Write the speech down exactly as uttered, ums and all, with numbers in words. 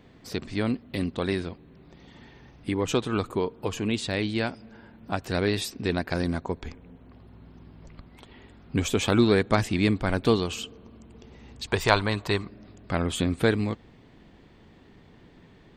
Concepción en Toledo, y vosotros los que os unís a ella a través de la cadena COPE. Nuestro saludo de paz y bien para todos, especialmente para los enfermos